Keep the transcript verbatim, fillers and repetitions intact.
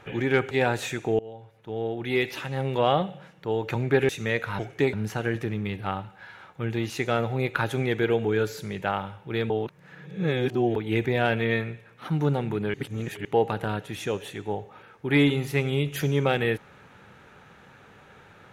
우리를 보게 하시고 또 우리의 찬양과 또 경배를 심에 복되게 감사를 드립니다. 오늘도 이 시간 홍익 가족 예배로 모였습니다. 우리의 모두 예배하는 한 분 한 분을 기뻐 받아 주시옵시고 우리의 인생이 주님 안에